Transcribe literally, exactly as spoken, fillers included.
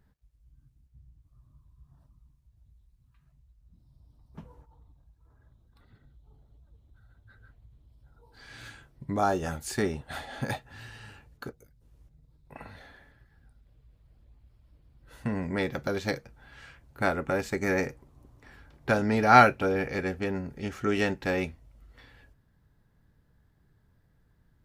Vaya, sí. C- Mira, parece, claro, parece que te admira harto, e- eres bien influyente ahí.